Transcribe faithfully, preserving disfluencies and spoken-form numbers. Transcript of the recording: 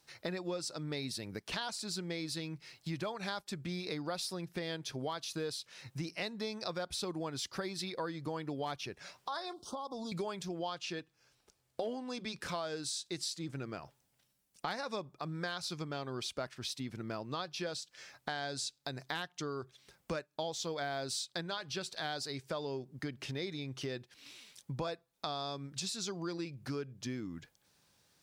and it was amazing. The cast is amazing. You don't have to be a wrestling fan to watch this. The ending of episode one is crazy. Are you going to watch it? I am probably going to watch it only because it's Stephen Amell. I have a, a massive amount of respect for Stephen Amell, not just as an actor, but also as, and not just as a fellow good Canadian kid, but um, just as a really good dude.